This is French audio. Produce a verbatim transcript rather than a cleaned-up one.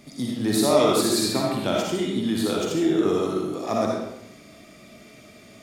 Il les a, c'est ces armes qu'il a achetées, il les a achetées euh, à ma